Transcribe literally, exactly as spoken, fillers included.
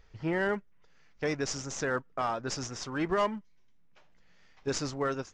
here. Okay, this is the cere uh, this is the cerebrum. This is where the